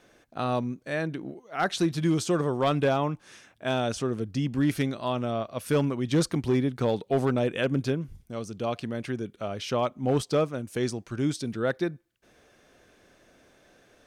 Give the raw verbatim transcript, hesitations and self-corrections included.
Um, and actually to do a sort of a rundown, uh, sort of a debriefing on a, a film that we just completed called Overnight Edmonton. That was a documentary that I shot most of and Faisal produced and directed.